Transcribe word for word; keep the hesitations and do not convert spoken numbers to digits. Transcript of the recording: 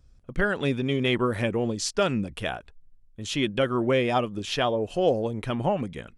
Apparently the new neighbor had only stunned the cat, and she had dug her way out of the shallow hole and come home again.